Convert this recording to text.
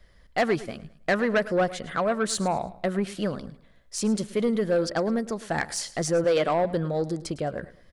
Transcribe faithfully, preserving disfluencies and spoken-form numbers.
Everything, every recollection, however small, every feeling, seemed to fit into those elemental facts as though they had all been molded together.